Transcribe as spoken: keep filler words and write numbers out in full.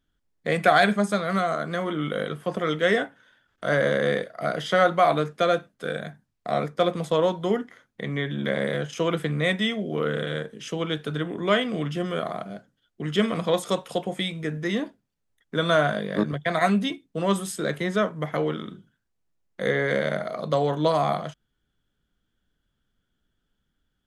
يعني انت عارف مثلا انا ناوي الفتره الجايه آه، اشتغل بقى على الثلاث على الثلاث مسارات دول، ان ال- الشغل في النادي وشغل التدريب اونلاين والجيم. والجيم انا خلاص خدت خطوه فيه جديه، لان انا يعني المكان عندي وناقص بس الاجهزه، بحاول آه، ادور لها